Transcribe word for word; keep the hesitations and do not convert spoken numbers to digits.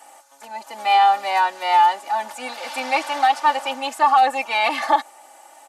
Sie möchte mehr und mehr und mehr. Und sie, sie möchte manchmal, dass ich nicht zu Hause gehe.